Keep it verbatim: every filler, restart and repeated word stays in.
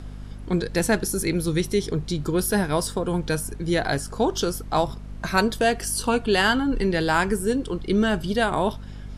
Und deshalb ist es eben so wichtig und die größte Herausforderung, dass wir als Coaches auch Handwerkszeug lernen, in der Lage sind und immer wieder auch